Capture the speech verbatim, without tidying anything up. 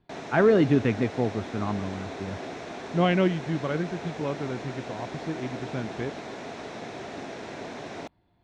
I really do think Nick Folk was phenomenal last year. No, I know you do, but I think there's people out there that think it's the opposite, eighty percent fit.